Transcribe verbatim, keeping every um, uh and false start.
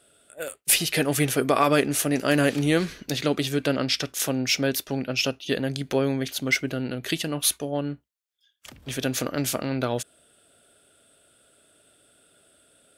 Fähigkeiten auf jeden Fall überarbeiten von den Einheiten hier. Ich glaube, ich würde dann anstatt von Schmelzpunkt, anstatt hier Energiebeugung, wenn ich zum Beispiel dann äh, Kriecher noch spawnen. Ich würde dann von Anfang an darauf